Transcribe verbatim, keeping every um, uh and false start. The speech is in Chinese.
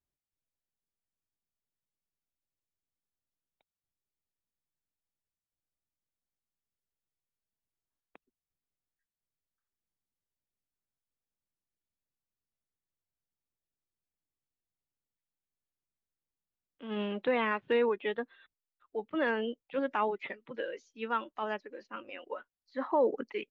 嗯，对啊，所以我觉得我不能就是把我全部的希望抱在这个上面，我之后我得